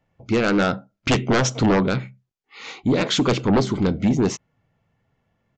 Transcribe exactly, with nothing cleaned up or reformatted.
opiera na piętnastu nogach, jak szukać pomysłów na biznes